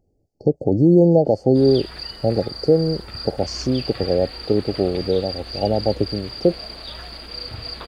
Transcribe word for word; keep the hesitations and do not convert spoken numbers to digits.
結構有用になんかそういう、なんだろう、県とか市とかがやってるところで、なんか穴場的に結